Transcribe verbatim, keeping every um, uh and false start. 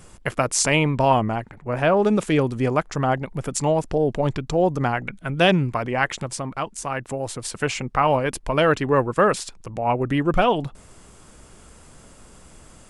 If that same bar magnet were held in the field of the electromagnet with its north pole pointed toward the magnet, and then, by the action of some outside force of sufficient power, its polarity were reversed, the bar would be repelled.